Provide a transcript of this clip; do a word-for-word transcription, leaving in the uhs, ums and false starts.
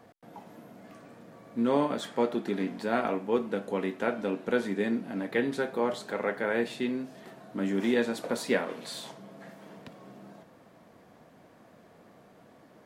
No es pot utilitzar el vot de qualitat del president en aquells acords que requereixin majories especials.